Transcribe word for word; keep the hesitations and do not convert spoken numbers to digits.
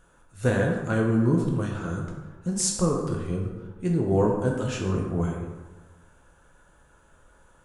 Then I removed my hand and spoke to him in a warm and assuring way.